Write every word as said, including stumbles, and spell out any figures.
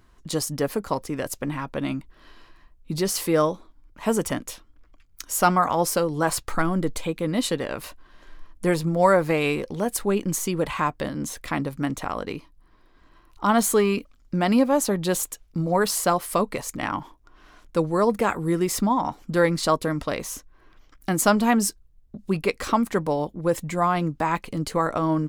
just difficulty that's been happening, you just feel hesitant. Some are also less prone to take initiative. There's more of a let's wait and see what happens kind of mentality. Honestly, many of us are just more self-focused now. The world got really small during shelter in place. And sometimes we get comfortable withdrawing back into our own